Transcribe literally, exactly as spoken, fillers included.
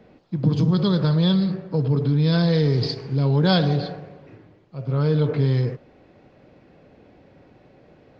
y por supuesto que también oportunidades laborales a través de lo que